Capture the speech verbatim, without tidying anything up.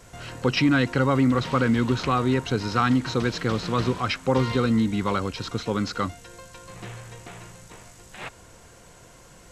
Počínaje krvavým rozpadem Jugoslávie přes zánik Sovětského svazu až po rozdělení bývalého Československa.